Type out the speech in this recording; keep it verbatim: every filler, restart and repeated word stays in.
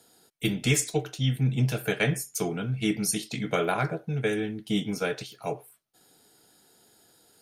In destruktiven Interferenzzonen heben sich die überlagerten Wellen gegenseitig auf.